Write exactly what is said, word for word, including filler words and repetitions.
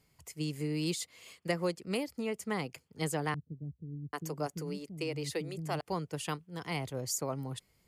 átvívő is, de hogy miért nyílt meg ez a látogatói tér, és hogy mit talál pontosan, na erről szól most.